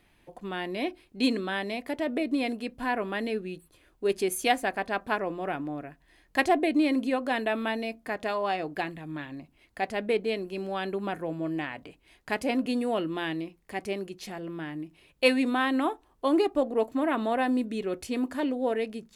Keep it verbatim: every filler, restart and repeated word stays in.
mane, din mane, kata bed ni en gi paro mane wi weche siasa kata paro mora mora. Kata bed ni en gi oganda mane kata oayo oganda mane. Kata bed ni en gi mwandu maromo nade. Kata en gi nyuol mane, kata en gi chal mane. E wi mano, onge pogruok mora mora mibiro tim kaluwore gi